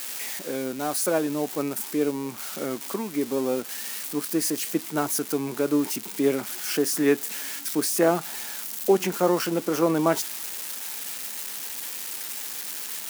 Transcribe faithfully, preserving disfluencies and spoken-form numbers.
на Australian Open в первом круге было в две тысячи пятнадцатом году, теперь шесть лет спустя. Очень хороший напряженный матч.